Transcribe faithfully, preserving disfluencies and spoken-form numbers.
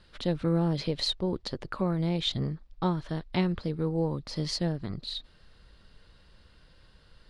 a variety of sports at the coronation, Arthur amply rewards his servants.